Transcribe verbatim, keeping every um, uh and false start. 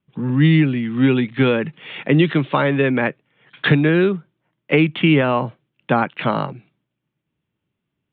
really, really good. And you can find them at canoe A T L dot com.